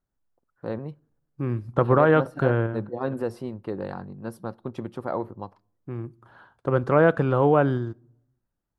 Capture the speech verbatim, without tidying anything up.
فاهمني؟ مم. طب حاجات ورأيك مثلا آه، بيهايند ذا سين كده، يعني الناس ما تكونش بتشوفها قوي في المطعم. مم. طب انت رأيك اللي هو